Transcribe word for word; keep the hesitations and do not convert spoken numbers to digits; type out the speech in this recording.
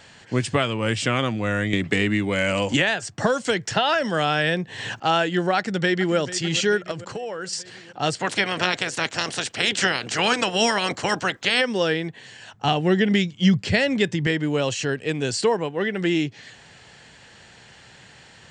Which, by the way, Sean, I'm wearing a Baby Whale. Yes, perfect time, Ryan. Uh, you're rocking the Baby Whale baby T-shirt, baby of course. Uh, sportsgamblingpodcast.com slash Patreon. Join the war on corporate gambling. Uh, we're gonna be. You can get the Baby Whale shirt in the store, but we're gonna be